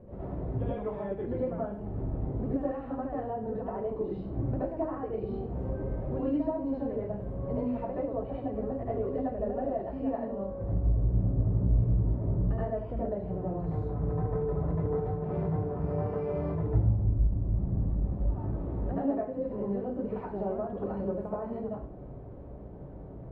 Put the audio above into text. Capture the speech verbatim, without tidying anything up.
بصراحة ما كان لازم ارد عليكم بشيء، بس كالعادة اجيت، واللي جابني شغلة بس اني حبيت اوضح لك المسألة واقول لك للمرة الأخيرة انه أنا بكمل هالزواج. أنا بعترف إني غلطت بحق جارات وأهله، بس بعدين لا.